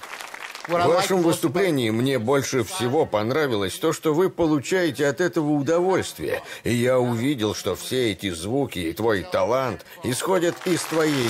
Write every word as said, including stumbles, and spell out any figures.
В вашем выступлении мне больше всего понравилось то, что вы получаете от этого удовольствие. И я увидел, что все эти звуки и твой талант исходят из твоей